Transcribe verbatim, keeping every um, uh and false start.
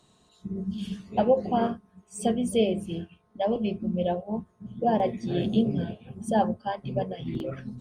Abo kwa Sabizeze nabo bigumira aho baragiye inka zabo kandi banahinga